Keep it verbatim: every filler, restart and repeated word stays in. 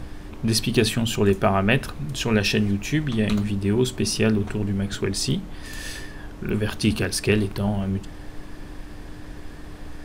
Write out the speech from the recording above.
d'explications sur les paramètres. Sur la chaîne YouTube, il y a une vidéo spéciale autour du Maxwell C, le vertical scale étant un